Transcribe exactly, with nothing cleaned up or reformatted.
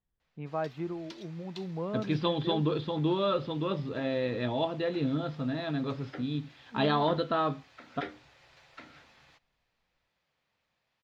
Invadiram o, o mundo É humano, porque são, são, entendeu? do- são duas, são duas é, é Horda e Aliança, né? Um negócio assim. Aí a Horda tá